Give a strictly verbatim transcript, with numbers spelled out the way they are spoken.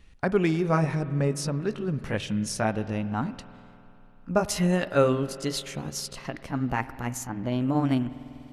I believe I had made some little impression Saturday night, but her old distrust had come back by Sunday morning.